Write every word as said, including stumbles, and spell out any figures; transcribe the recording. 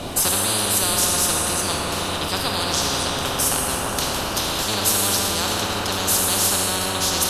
Srbiji za osobe s autizmom i kakav oni žive zapravo sada. Vi nam se možete javiti putem es em es a na nula šest